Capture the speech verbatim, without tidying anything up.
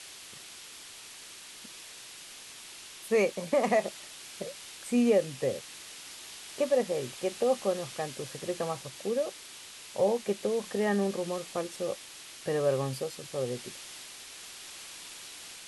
Sí. Siguiente. ¿Qué preferís? ¿Que todos conozcan tu secreto más oscuro o que todos crean un rumor falso pero vergonzoso sobre ti?